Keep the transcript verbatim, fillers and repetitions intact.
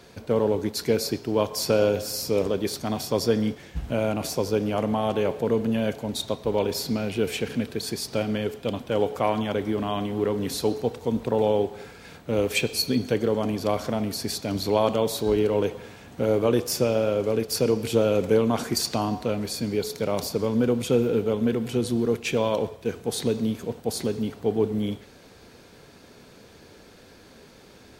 meteorologické situace z hlediska nasazení, nasazení armády a podobně. Konstatovali jsme, že všechny ty systémy na té lokální a regionální úrovni jsou pod kontrolou. Všechny integrovaný záchranný systém zvládal svoji roli velice, velice dobře, byl nachystán, to je, myslím, věc, která se velmi dobře, velmi dobře zúročila od těch posledních, od posledních povodní.